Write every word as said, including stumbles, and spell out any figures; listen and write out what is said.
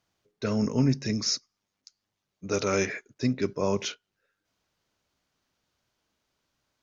down only things that I think about.